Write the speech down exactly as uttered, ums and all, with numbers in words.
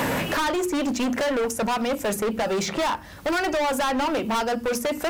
खाली सीट जीतकर लोकसभा में फिर से प्रवेश किया। उन्होंने दो हज़ार नौ में भागलपुर से फिर